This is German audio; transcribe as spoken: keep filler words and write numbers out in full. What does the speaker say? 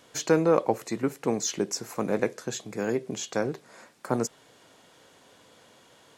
Widerstände auf die Lüftungsschlitze von elektrischen Geräten stellt, kann es